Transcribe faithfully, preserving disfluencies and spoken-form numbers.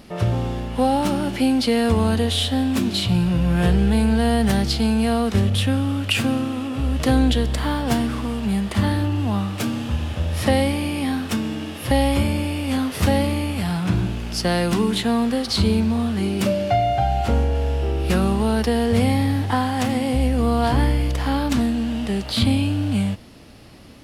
我凭借我的深情，认明了那仅有的住处，等着他来湖面探望。飞呀飞呀飞呀，在无穷的寂寞里，有我的恋爱，我爱他们的经验。